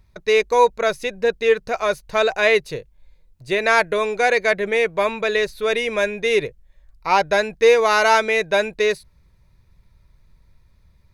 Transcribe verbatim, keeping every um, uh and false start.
कतेकहु प्रसिद्ध तीर्थस्थल अछि, जेना डोङ्गरगढ़मे बम्बलेश्वरी मन्दिर आ दन्तेवाड़ामे दन्तेश्वरी मन्दिर।